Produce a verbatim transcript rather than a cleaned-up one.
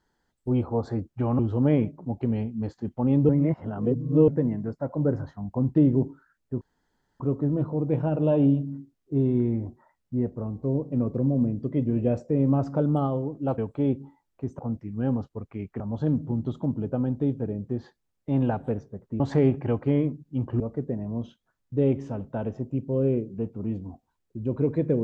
Uy, José, yo no incluso me, como que me, me estoy poniendo en el hambre teniendo esta conversación contigo. Yo creo que es mejor dejarla ahí eh, y de pronto en otro momento que yo ya esté más calmado, la creo que, que esta- continuemos porque estamos en puntos completamente diferentes en la perspectiva. No sé, creo que incluso que tenemos de exaltar ese tipo de, de turismo. Yo creo que te voy